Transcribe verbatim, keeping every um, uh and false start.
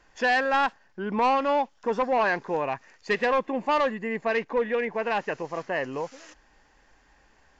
Cella, il mono, cosa vuoi ancora? Se ti ha rotto un faro gli devi fare i coglioni quadrati a tuo fratello?